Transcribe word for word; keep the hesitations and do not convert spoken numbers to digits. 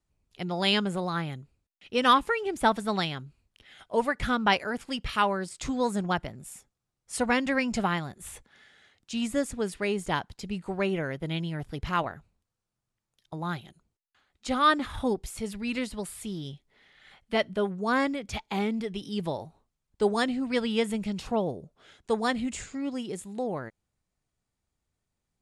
and the lamb is a lion. In offering himself as a lamb, overcome by earthly powers, tools, and weapons, surrendering to violence, Jesus was raised up to be greater than any earthly power, a lion. John hopes his readers will see that the one to end the evil, the one who really is in control, the one who truly is Lord,